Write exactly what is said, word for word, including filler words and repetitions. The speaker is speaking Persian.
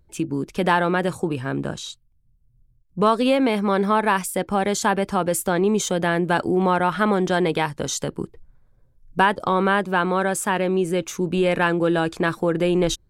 تی بود که درآمد خوبی هم داشت. باقی مهمان‌ها رهسپار شب تابستانی می‌شدند و او ما را همانجا نگه داشته بود. بعد آمد و ما را سر میز چوبی رنگ و لاک نخورده‌ای نشاند